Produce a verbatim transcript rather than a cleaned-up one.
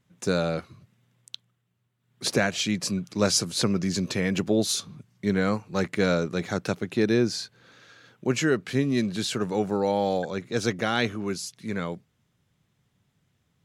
uh, stat sheets and less of some of these intangibles, you know, like uh, like how tough a kid is. What's your opinion, just sort of overall, like as a guy who was, you know,